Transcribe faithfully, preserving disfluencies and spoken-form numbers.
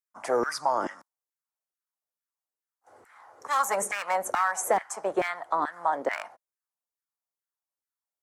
Hunter's Mind. Closing statements are set to begin on Monday.